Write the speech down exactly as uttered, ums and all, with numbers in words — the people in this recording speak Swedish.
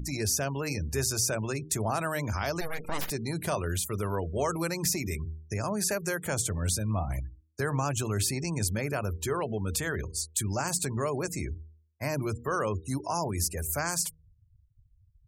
the assembly and disassembly to honoring highly requested new colors for their award-winning seating, they always have their customers in mind. Their modular seating is made out of durable materials to last and grow with you. And with Burrow, you always get fast